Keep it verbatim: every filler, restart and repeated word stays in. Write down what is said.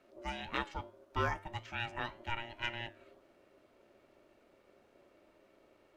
The actual bark of the tree is not getting any